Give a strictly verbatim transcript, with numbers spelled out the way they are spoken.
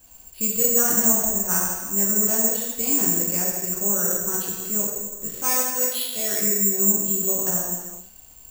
She did not know, perhaps, never would understand the ghastly horror of conscious guilt, besides which there is no evil else.